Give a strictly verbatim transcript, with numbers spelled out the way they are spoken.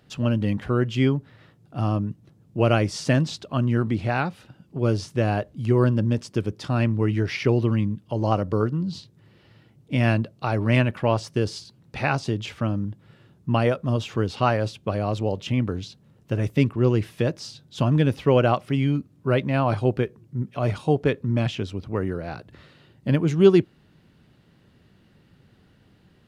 Just wanted to encourage you. Um, what I sensed on your behalf was that you're in the midst of a time where you're shouldering a lot of burdens. And I ran across this passage from My Utmost for His Highest by Oswald Chambers that I think really fits. So I'm going to throw it out for you right now. I hope it, I hope it meshes with where you're at. And it was really